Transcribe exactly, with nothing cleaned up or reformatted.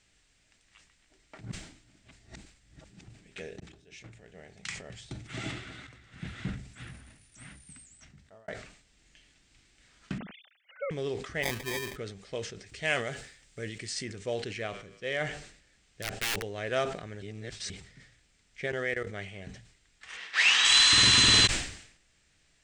Let me get it in position before I do anything first. All right. I'm a little cramped here because I'm closer to the camera, but you can see the voltage output there. That will light up. I'm going to in this generator with my hand.